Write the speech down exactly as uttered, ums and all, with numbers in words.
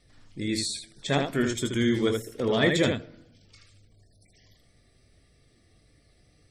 these chapters to do with Elijah.